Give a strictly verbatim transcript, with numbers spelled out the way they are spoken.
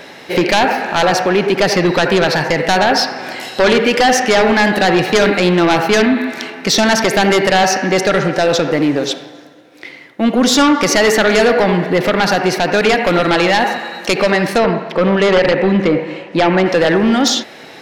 Eficaz a las políticas educativas acertadas, políticas que aunan tradición e innovación, que son las que están detrás de estos resultados obtenidos. Un curso que se ha desarrollado con, de forma satisfactoria, con normalidad, que comenzó con un leve repunte y aumento de alumnos,